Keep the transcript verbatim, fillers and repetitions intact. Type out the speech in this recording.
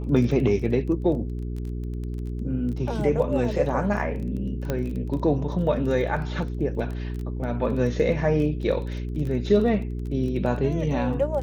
mình phải để cái đấy cuối cùng. Ừm, thì khi Ờ, đấy đúng mọi người rồi, sẽ đúng rồi. ráng lại thời cuối cùng, không mọi người ăn xong tiệc là hoặc là mọi người sẽ hay, kiểu, đi về trước ấy, thì bà thấy như Ừm, ừm, nào? đúng rồi.